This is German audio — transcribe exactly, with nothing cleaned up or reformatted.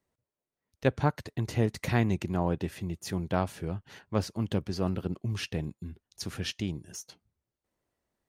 Der Pakt enthält keine genaue Definition dafür, was unter besonderen Umständen zu verstehen ist.